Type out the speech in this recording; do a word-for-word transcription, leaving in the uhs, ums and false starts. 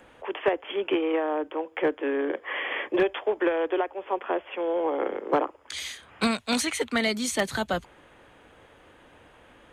coup de fatigue et euh, donc de, de troubles de la concentration. Euh, voilà. On, on sait que cette maladie s'attrape après